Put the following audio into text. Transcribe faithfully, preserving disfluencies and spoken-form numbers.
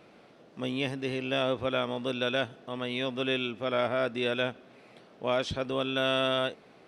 من يهده الله فلا مضل له ومن يضلل فلا هادي له وأشهد أن لا